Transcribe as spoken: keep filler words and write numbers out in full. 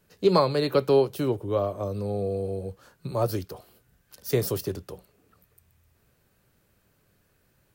今アメリカと中国が、あのー、まずいと、戦争してると。